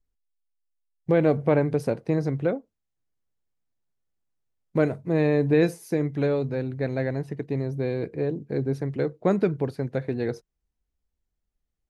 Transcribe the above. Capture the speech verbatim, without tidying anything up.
Bueno, para empezar, ¿tienes empleo? Bueno, eh, de ese empleo, de la ganancia que tienes de él, eh, de ese empleo, ¿cuánto en porcentaje llegas?